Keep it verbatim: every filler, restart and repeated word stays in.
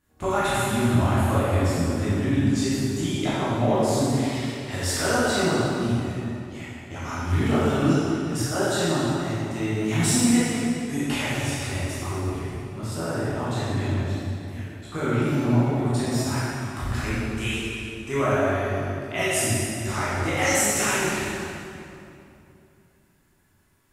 På Radio fire med mig, Frederik Hansen, og den lyttede til, fordi Jacob Mortensen havde skrevet til mig, en, ja, jeg var en lytter derude, havde skrevet til mig, at øh, jeg var sådan lidt øh, kærlighedsklædt kode. Og så øh, aftalte med ham, ja, så kunne jeg jo lige nogle år, vi kunne tage en snak omkring det. Det var øh, altid dejligt. Det er altid dejligt.